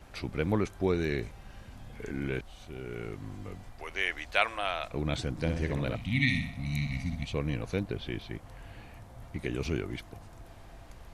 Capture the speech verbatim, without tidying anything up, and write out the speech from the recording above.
Supremo les puede les eh, puede evitar una, una sentencia condenatoria y puede decir que son inocentes, sí, sí, y que yo soy obispo.